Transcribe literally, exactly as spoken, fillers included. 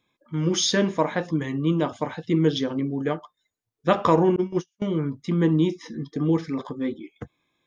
Musan ferḥat Mhenni neɣ ferḥat Imaziɣen imula d aqerru n umussu n timanit n tmurt n Leqbayel.